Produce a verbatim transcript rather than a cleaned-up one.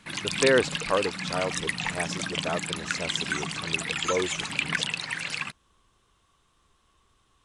The fairest part of childhood passes without the necessity of coming to blows with these